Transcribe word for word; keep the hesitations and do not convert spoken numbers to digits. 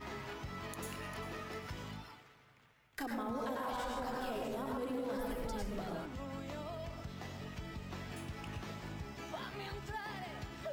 Kamau anashuka Kenya mwezi wa Septemba.